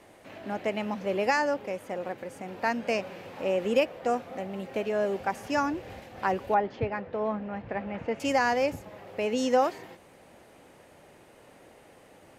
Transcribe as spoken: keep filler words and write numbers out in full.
No tenemos delegado, que es el representante eh, directo del Ministerio de Educación, al cual llegan todas nuestras necesidades, pedidos.